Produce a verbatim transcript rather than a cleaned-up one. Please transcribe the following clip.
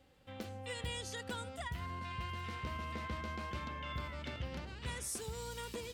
finisce con te. Nessuno ti